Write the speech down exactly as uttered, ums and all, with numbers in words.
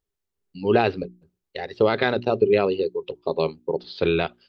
ملازمه. يعني سواء كانت هذه الرياضه هي كره القدم، كره السله،